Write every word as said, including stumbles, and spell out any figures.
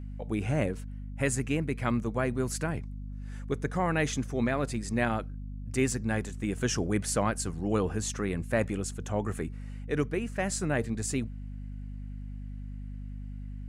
What we have has again become the way we'll stay. With the coronation formalities now designated the official websites of royal history and fabulous photography, it'll be fascinating to see